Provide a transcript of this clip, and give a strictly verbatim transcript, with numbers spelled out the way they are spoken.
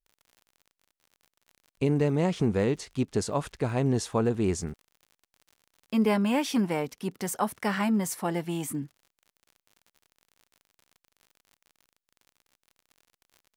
In der Märchenwelt gibt es oft geheimnisvolle Wesen. In der Märchenwelt gibt es oft geheimnisvolle Wesen.